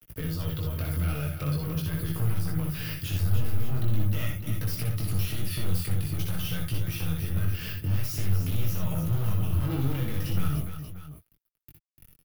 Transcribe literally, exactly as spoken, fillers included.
pénzautomaták mellett az orvos nélküli kórházakban, és ez nem fog megoldódni, de itt a szkeptikus hétfő, a szkeptikus társaság képviseletében Messina Géza a vonalban. Halló, jó reggelt kívánok!